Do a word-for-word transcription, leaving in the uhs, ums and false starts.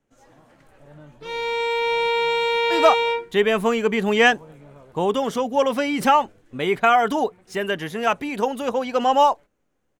一个这边封一个 B 筒烟，狗洞收过路费一枪，梅开二度，现在只剩下 B 筒最后一个猫猫。